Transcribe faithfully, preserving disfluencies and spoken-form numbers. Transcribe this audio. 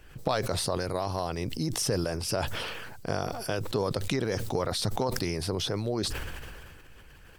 paikassa oli rahaa, niin itsellensä ää, tuota kirjekuoressa kotiin semmoisen muist